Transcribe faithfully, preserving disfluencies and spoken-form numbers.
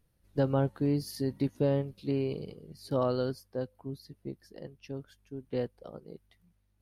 The Marquis defiantly swallows the crucifix and chokes to death on it.